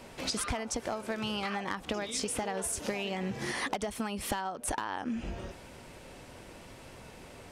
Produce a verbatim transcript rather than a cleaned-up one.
just kind of took over me, and then afterwards she said I was free, and I definitely felt um,